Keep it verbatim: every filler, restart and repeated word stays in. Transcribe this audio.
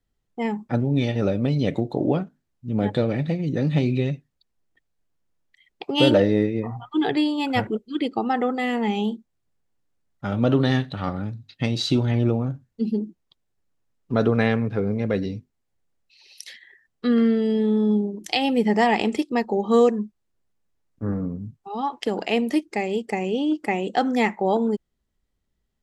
Nào. Anh cũng nghe lại mấy nhạc cũ cũ á, nhưng mà cơ bản thấy vẫn hay ghê. Nghe Với nhạc lại nữ nữa đi, nghe nhạc à, nữ thì có Madonna này. à, Madonna trời, hay siêu hay luôn á. Madonna em thường nghe bài gì? Ừm, em thì thật ra là em thích Michael hơn. Ừ. Đó, kiểu em thích cái cái cái âm nhạc của ông ấy.